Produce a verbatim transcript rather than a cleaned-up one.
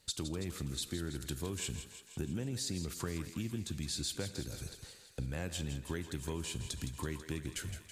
away from the spirit of devotion that many seem afraid even to be suspected of it, imagining great devotion to be great bigotry.